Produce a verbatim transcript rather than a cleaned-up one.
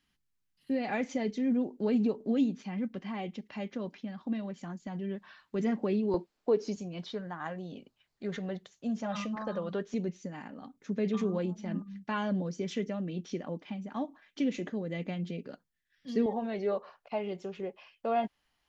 对，而且就是如我有我以前是不太爱这拍照片，后面我想想，就是我在回忆我过去几年去了哪里，有什么印象深刻的，我都记不起来了，除非就是我以前哦，发了某些社交媒体的，我看一下，哦，这个时刻我在干这个，所以我后嗯面就开始就是，要不然。